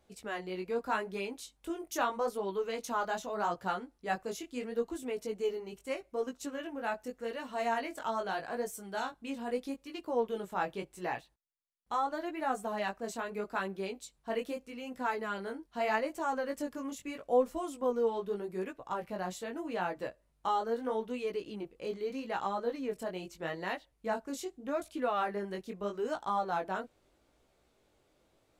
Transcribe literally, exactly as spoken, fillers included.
İçmenleri Gökhan Genç, Tunç Canbazoğlu ve Çağdaş Oralkan yaklaşık yirmi dokuz metre derinlikte balıkçıların bıraktıkları hayalet ağlar arasında bir hareketlilik olduğunu fark ettiler. Ağlara biraz daha yaklaşan Gökhan Genç, hareketliliğin kaynağının hayalet ağlara takılmış bir orfoz balığı olduğunu görüp arkadaşlarını uyardı. Ağların olduğu yere inip elleriyle ağları yırtan eğitmenler yaklaşık dört kilo ağırlığındaki balığı ağlardan